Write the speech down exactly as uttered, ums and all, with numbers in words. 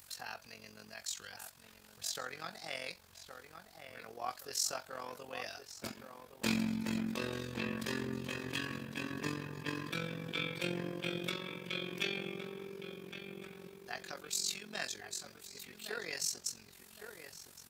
what's happening in the next riff. We're starting on A. We're starting on A. We're going to walk this sucker all the way up. That covers two measures. If you're curious, it's in